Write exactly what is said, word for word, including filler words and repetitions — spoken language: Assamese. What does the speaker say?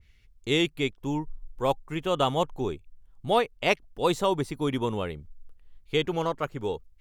এই কে'কটোৰ প্ৰকৃত দামতকৈ মই এক পইচাও বেছিকৈ দিব নোৱাৰিম! সেইটো মনত ৰাখিব!